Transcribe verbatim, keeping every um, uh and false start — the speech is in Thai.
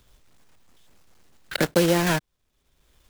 ก็บ่ยาก